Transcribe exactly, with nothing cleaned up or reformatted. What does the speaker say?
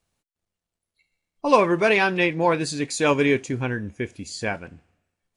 Hello everybody, I'm Nate Moore. This is Excel video two hundred fifty-seven.